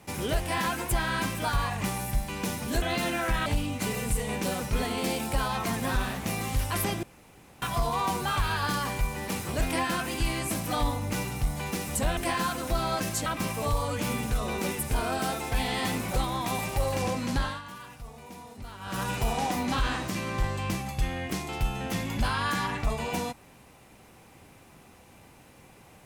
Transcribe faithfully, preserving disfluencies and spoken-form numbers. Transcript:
Look how the time flies, looking around, changes in the blink of an eye. I said, oh my, look how the years have flown. Turn how the world jump before you know it's up and gone. Oh my, oh my, oh my, my, oh.